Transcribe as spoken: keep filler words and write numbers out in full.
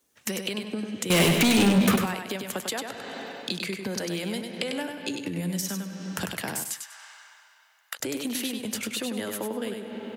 Hvad enten det er i bilen på vej hjem fra job, i køkkenet derhjemme eller i ørerne som podcast. Og det er ikke en fin introduktion, jeg havde forberedt.